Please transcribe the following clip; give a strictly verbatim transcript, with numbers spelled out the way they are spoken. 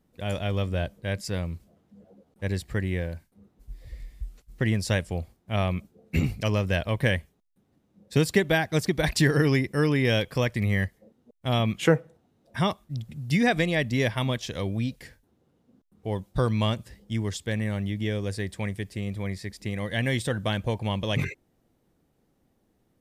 I, I love that. That's um, that is pretty uh, pretty insightful. Um, I love that. Okay, so let's get back. Let's get back to your early early uh, collecting here. Um, sure. How do you have any idea how much a week or per month you were spending on Yu-Gi-Oh? Let's say twenty fifteen, twenty sixteen, or I know you started buying Pokemon, but like